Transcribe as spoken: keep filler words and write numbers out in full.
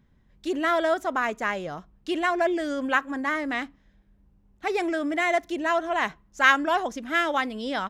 กินเหล้าแล้วสบายใจเหรอกินเหล้าแล้วลืมรักมันได้ไหมถ้ายังลืมไม่ได้แล้วกินเหล้าเท่าไหร่สามร้อยหกสิบห้าวันอย่างนี้เหรอ